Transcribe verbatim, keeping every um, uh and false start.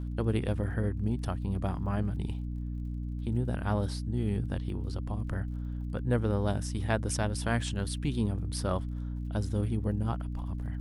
Nobody ever heard me talking about my money. He knew that Alice knew that he was a pauper, but nevertheless he had the satisfaction of speaking of himself as though he were not a pauper.